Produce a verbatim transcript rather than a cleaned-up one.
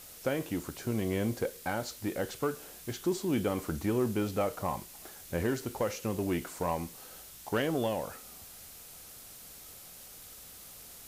Thank you for tuning in to Ask the Expert, exclusively done for Dealer Biz dot com. Now here's the question of the week from Graham Lauer.